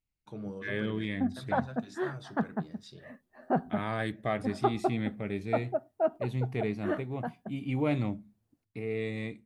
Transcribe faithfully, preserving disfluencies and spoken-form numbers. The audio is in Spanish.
Como Quedó súper bien, bien, esa sí. piensa que está súper bien, sí. Ay, parce, sí, sí, me parece eso interesante. Gu- Y, y bueno, eh,